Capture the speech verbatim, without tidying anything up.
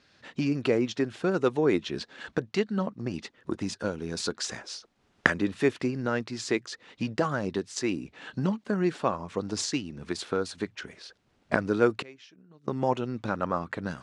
He engaged in further voyages, but did not meet with his earlier success, and in fifteen ninety-six he died at sea, not very far from the scene of his first victories, and the location of the modern Panama Canal.